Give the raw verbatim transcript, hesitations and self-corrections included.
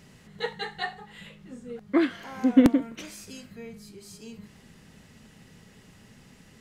um, the secrets you see.